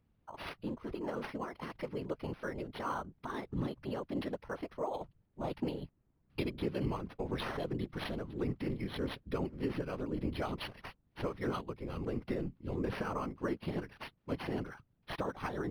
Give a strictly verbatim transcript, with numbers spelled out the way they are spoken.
including those who aren't actively looking for a new job, but might be open to the perfect role, like me. In a given month, over seventy percent of LinkedIn users don't visit other leading job sites. So if you're not looking on LinkedIn, you'll miss out on great candidates like Sandra. Start hiring